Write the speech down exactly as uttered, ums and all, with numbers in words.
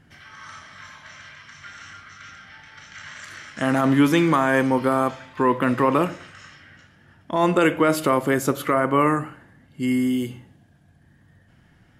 And I'm using my Moga Pro controller. On the request of a subscriber, he